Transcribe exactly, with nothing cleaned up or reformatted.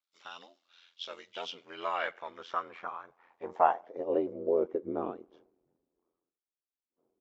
panel, so it doesn't rely upon the sunshine. In fact, it'll even work at night.